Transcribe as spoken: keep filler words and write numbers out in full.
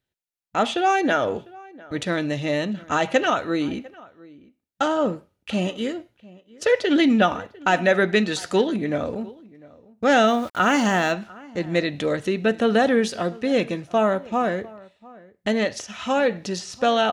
"How should I know?" returned the hen. "I cannot read." "Oh, can't you?" "Certainly not. I've never been to school, you know." "Well, I have," admitted Dorothy, "but the letters are big and far apart, and it's hard to spell out